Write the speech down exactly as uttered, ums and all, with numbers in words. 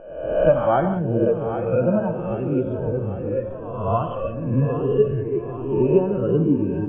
தன் வாழ்நாள் பிரதமராக பதவியேற்ற பிறகு வாஜ்பாய் வதந்தியில்